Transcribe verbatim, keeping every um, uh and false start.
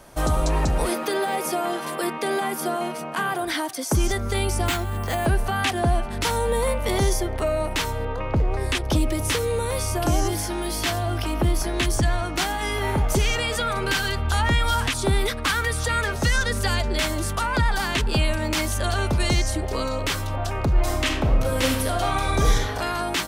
With the lights off, with the lights off, I don't have to see the things I'm terrified of. I'm invisible. Keep it to myself. Keep it to myself. Keep it to myself. But T V's on, but I ain't watching. I'm just trying to feel the silence while I lie here, and it's a ritual. But it don't.